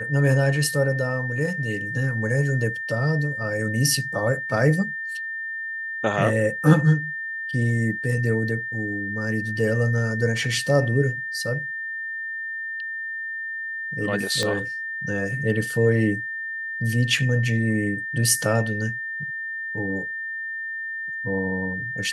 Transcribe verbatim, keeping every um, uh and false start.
Na verdade, a história da mulher dele, né? A mulher de um deputado, a Eunice Pa- Paiva, Aham. é, que perdeu o, de- o marido dela na, durante a ditadura, sabe? Ele Olha só. foi, né, ele foi vítima de, do Estado, né? O, o, a